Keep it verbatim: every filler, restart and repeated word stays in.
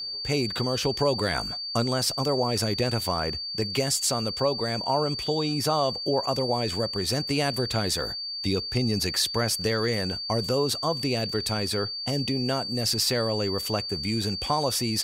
Paid commercial program. Unless otherwise identified, the guests on the program are employees of or otherwise represent the advertiser. The opinions expressed therein are those of the advertiser and do not necessarily reflect the views and policies